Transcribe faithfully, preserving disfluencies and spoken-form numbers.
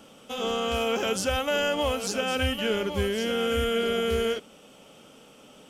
Ezelem özleri gördü